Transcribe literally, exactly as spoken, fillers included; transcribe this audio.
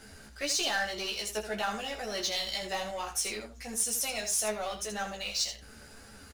Christianity is the predominant religion in Vanuatu, consisting of several denominations.